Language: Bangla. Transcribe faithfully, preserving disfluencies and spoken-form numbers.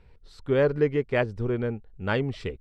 স্কয়ার লেগে ক্যাচ ধরে নেন নাঈম শেখ